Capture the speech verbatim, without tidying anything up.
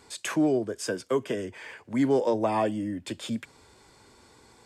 tool that says, okay, we will allow you to keep